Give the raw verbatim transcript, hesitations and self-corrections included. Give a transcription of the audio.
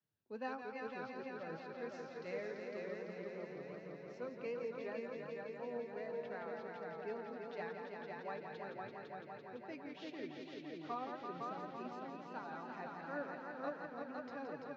Without interest, Chris stared at the boy, so gaily dressed in old red trousers, gilded jacket, and white tie. The figure shoes, carved in some decent style, had curved up on the toe.